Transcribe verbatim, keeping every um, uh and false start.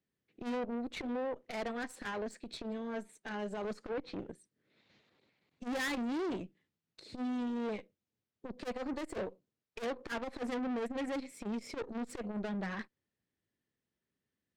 E o último eram as salas que tinham as, as aulas coletivas. E aí, que, o que, que aconteceu? Eu estava fazendo o mesmo exercício no segundo andar.